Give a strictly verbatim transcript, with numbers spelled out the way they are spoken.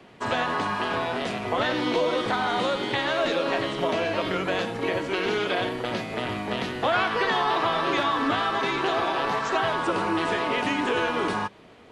Ha nem voltál eljöhetsz majd a következőre. A rock'n'roll hangja mámorító, s láncol zédítő.